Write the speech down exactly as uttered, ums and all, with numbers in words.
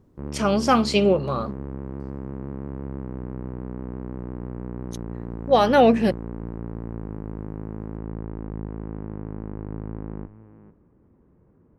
常上新闻吗？哇，那我可能